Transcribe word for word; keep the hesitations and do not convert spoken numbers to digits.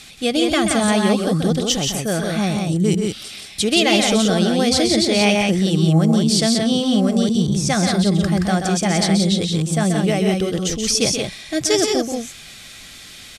也令大家有很多的揣测和疑虑。举例来说呢，因为生成式 A I 可以模拟声音、模拟影像，甚至我们看到接下来生成式影像也越来越多的出现。那这个部分